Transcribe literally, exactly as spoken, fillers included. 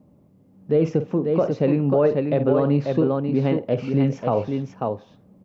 there is a food court selling boiled abalone soup behind Ashlyn's house.